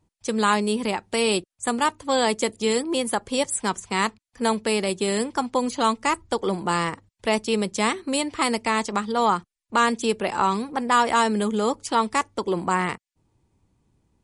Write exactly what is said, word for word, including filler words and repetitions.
ចម្លើយនេះរាក់ពេកសម្រាប់ធ្វើឲ្យចិត្តយើងមានសភាពស្ងប់ស្ងាត់ក្នុងពេលដែលយើងកំពុងឆ្លងកាត់ទុក្ខលំបាកព្រះជាម្ចាស់មានផែនការច្បាស់លាស់បានជាព្រះអង្គបណ្ដោយឲ្យមនុស្សលោកឆ្លងកាត់ទុក្ខលំបាក